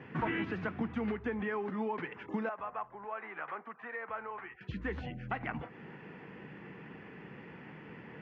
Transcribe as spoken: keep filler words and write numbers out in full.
Bakuse kuti umutende uruobe kula baba kulwalira bantu tere banobe chitechi ajambo